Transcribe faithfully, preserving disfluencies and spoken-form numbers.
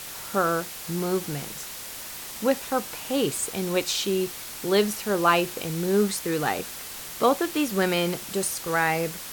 her movement, with her pace in which she lives her life and moves through life. Both of these women describe